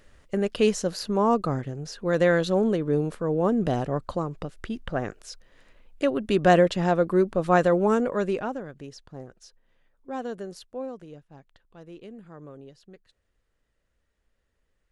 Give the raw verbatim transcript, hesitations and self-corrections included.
In the case of small gardens, where there is only room for one bed or clump of peat plants, it would be better to have a group of either one or the other of these plants, rather than spoil the effect by the inharmonious mixture.